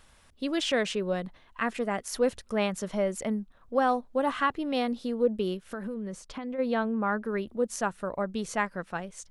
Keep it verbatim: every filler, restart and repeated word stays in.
He was sure she would, after that swift glance of his, and, well, what a happy man he would be for whom this tender young Marguerite would suffer or be sacrificed.